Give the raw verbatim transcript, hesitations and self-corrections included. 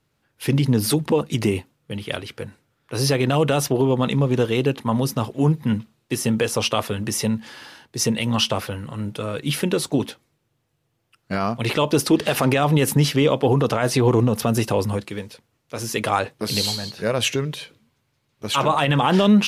Finde ich eine super Idee, wenn ich ehrlich bin. Das ist ja genau das, worüber man immer wieder redet. Man muss nach unten ein bisschen besser staffeln, ein bisschen, bisschen enger staffeln. Und äh, ich finde das gut. Ja. Und ich glaube, das tut Van Gerven jetzt nicht weh, ob er hundertdreißig oder hundertzwanzigtausend heute gewinnt. Das ist egal das, in dem Moment. Ja, das stimmt. das stimmt. Aber einem anderen